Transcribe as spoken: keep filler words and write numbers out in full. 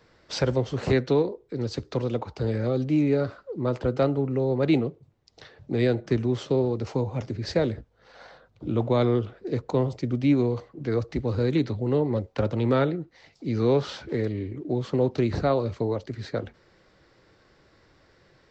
observa un sujeto en el sector de la Costanera de Valdivia maltratando un lobo marino mediante el uso de fuegos artificiales, lo cual es constitutivo de dos tipos de delitos. Uno, maltrato animal, y dos, el uso no autorizado de fuegos artificiales.